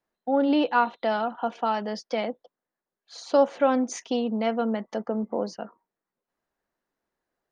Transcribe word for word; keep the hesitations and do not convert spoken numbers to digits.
Only after her father's death, Sofronitsky never met the composer.